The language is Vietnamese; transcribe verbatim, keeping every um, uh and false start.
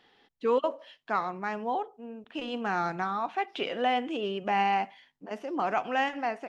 Chúc. Còn mai mốt khi mà nó phát triển lên thì bà bà sẽ mở rộng lên, bà sẽ